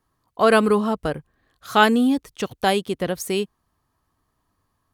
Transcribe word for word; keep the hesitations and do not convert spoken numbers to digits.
اور امروہہ پر خانیت چغتائی کی طرف سے